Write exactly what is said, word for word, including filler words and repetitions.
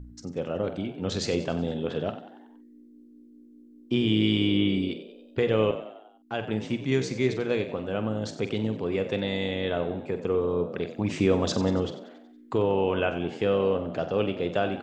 bastante raro aquí. No sé si ahí también lo será. Y... Pero al principio sí que es verdad que cuando era más pequeño podía tener algún que otro prejuicio más o menos con la religión católica y tal, y